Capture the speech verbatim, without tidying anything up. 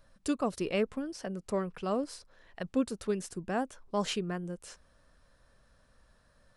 took off the aprons and the torn clothes, and put the twins to bed while she mended.